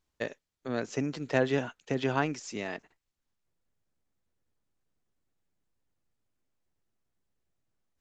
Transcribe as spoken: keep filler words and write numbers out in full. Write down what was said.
E, e, senin için tercih tercih hangisi yani?